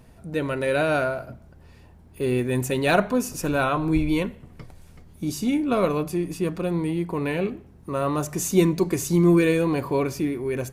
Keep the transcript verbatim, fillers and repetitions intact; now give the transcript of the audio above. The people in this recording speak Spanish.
de manera eh, de enseñar, pues se le daba muy bien. Y sí, la verdad sí, sí aprendí con él. Nada más que siento que sí me hubiera ido mejor si hubiera